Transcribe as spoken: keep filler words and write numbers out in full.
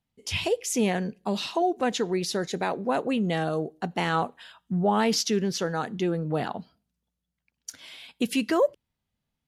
It takes in a whole bunch of research about what we know about why students are not doing well. If you go